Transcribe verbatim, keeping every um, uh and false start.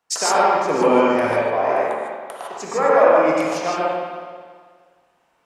starting to learn how to play, it's a great idea to chunk